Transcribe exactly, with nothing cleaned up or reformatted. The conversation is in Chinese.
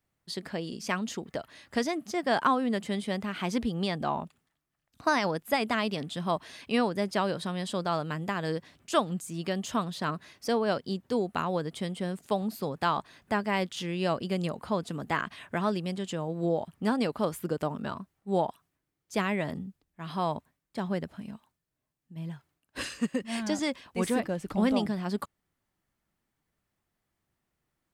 是可以相处的。可是这个奥运的圈圈它还是平面的哦。后来我再大一点之后，因为我在交友上面受到了蛮大的重击跟创伤，所以我有一度把我的圈圈封锁到大概只有一个纽扣这么大，然后里面就只有我，你知道纽扣有四个洞有没有？我、家人，然后教会的朋友，没了。就是我就会我会宁可它是空。